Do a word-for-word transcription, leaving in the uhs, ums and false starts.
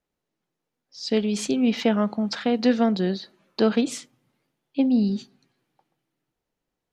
Celui-ci lui fait rencontrer deux vendeuses, Doris et Milly.